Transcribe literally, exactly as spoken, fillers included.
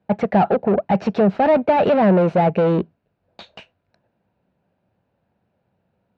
cika uku a cikin farar da'ira mai zagaye.